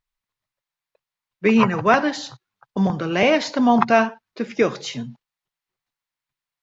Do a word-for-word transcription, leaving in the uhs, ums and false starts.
Wy hiene oarders om oan de lêste man ta te fjochtsjen.